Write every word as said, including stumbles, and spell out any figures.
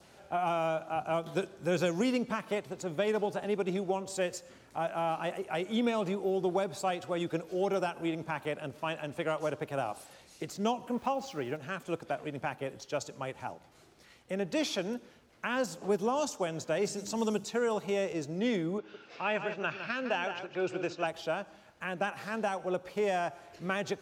Uh, uh, uh, the, there's a reading packet that's available to anybody who wants it. Uh, uh, I, I emailed you all the websites where you can order that reading packet and, find, and figure out where to pick it up. It's not compulsory. You don't have to look at that reading packet. It's just it might help. In addition, as with last Wednesday, since some of the material here is new, I have written a handout that goes with this lecture, and that handout will appear magically